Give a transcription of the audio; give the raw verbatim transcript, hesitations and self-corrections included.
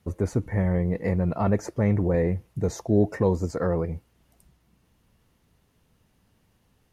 Disappearing in an unexplained way, the school closes early.